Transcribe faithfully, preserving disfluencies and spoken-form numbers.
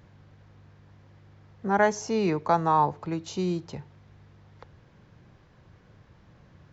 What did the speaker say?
на россию канал включите